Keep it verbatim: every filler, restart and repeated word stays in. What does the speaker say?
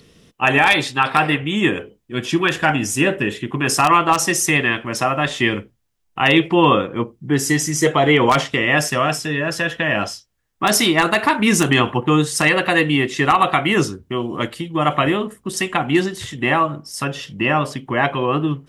Aliás, na academia, eu tinha umas camisetas que começaram a dar C C, né? Começaram a dar cheiro. Aí, pô, eu pensei assim, separei, eu acho que é essa, eu acho, essa, eu acho que é essa. Mas assim, era da camisa mesmo, porque eu saía da academia, tirava a camisa, eu aqui em Guarapari eu fico sem camisa, de chinelo, só de chinelo, sem cueca, eu ando